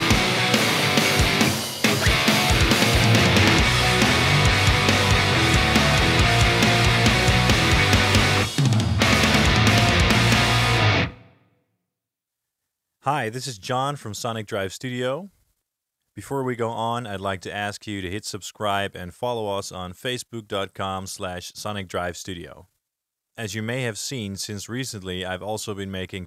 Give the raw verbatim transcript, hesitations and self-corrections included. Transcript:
Hi, this is John from Sonic Drive Studio. Before we go on, I'd like to ask you to hit subscribe and follow us on facebook dot com slash Sonic Drive Studio. As you may have seen, since recently I've also been making